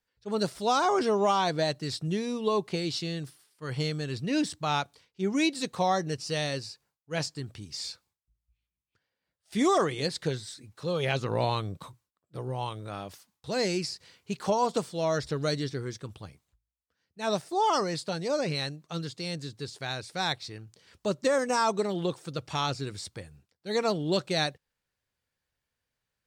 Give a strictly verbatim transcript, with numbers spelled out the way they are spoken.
So when the flowers arrive at this new location for him in his new spot, he reads the card and it says, "Rest in peace." Furious, because he clearly has the wrong, the wrong uh, place, he calls the florist to register his complaint. Now, the florist, on the other hand, understands his dissatisfaction, but they're now going to look for the positive spin. They're going to look at